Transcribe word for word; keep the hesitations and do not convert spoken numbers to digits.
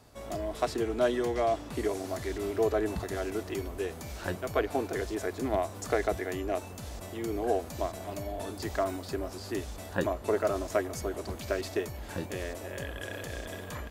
あの走れる内容が肥料も負ける、ロータリーもかけられるっていうので、はい、やっぱり本体が小さいっていうのは使い勝手がいいなというのを、まあ、あの実感もしてますし、はい、まあこれからの作業はそういうことを期待して、はい、えー